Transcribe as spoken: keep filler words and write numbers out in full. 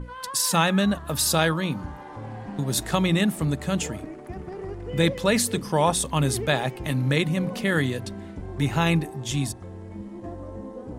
Simon of Cyrene, who was coming in from the country. They placed the cross on his back and made him carry it behind Jesus.